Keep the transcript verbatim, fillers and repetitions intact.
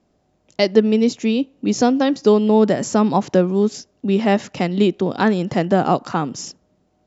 At the Ministry, we sometimes don't know that some of the rules we have can lead to unintended outcomes